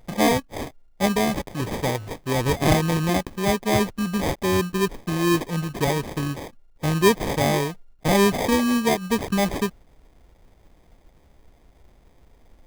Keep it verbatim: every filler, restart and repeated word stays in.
heart, and ask yourself whether I may not likewise be disturbed with fears and jealousies, and if so, I assure you that this message